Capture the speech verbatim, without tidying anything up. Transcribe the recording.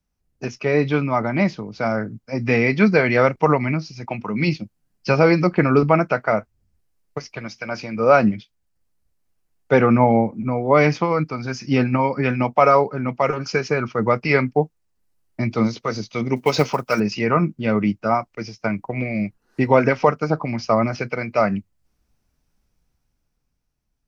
es que ellos no hagan eso. O sea, eh, de ellos debería haber por lo menos ese compromiso. Ya sabiendo que no los van a atacar, pues que no estén haciendo daños. Pero no, no hubo eso, entonces, y él no, y él no paró, él no paró el cese del fuego a tiempo. Entonces, pues estos grupos se fortalecieron y ahorita pues están como igual de fuertes a como estaban hace treinta años.